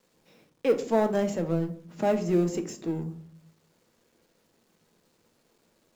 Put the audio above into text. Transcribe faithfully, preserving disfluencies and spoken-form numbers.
eight four nine seven five zero six two